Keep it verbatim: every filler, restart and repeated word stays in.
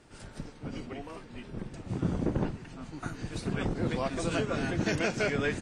Good luck with it.